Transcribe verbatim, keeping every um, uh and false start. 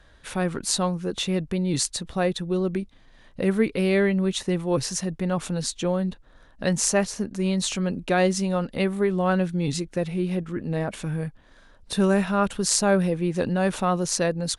favourite song that she had been used to play to Willoughby, every air in which their voices had been oftenest joined, and sat at the instrument gazing on every line of music that he had written out for her, till her heart was so heavy that no farther sadness